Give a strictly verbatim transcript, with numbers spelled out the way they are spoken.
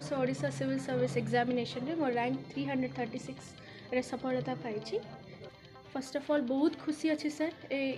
सो Odisha civil service examination रे मोर rank three hundred thirty six रे सफलता पाई। फर्स्ट ऑफ ऑल बहुत खुशी अच्छी सर ए